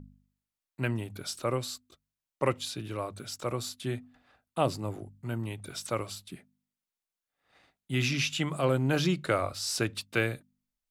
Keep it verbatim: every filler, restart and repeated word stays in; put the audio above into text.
Nemějte starost, proč si děláte starosti a znovu nemějte starosti. Ježíš tím ale neříká, seďte